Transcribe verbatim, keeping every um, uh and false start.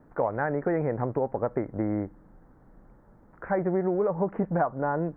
ก่อนหน้านี้ก็ยังเห็นทำตัวปกติดีใครจะไม่รู้แล้วเขาคิดแบบนั้น